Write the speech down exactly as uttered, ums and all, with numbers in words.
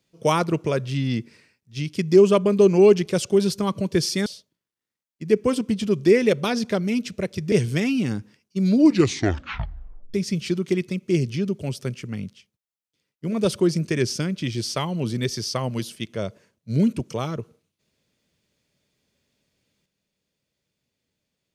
quádrupla de, de que Deus o abandonou, de que as coisas estão acontecendo. E depois o pedido dele é basicamente para que Deus venha e mude a sorte. Tem sentido que ele tem perdido constantemente. E uma das coisas interessantes de Salmos, e nesse Salmo isso fica muito claro,